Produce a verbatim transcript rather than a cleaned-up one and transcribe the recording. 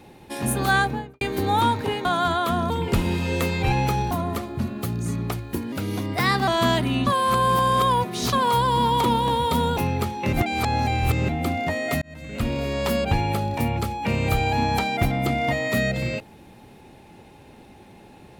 Слава мокрый нос, товарищ общий.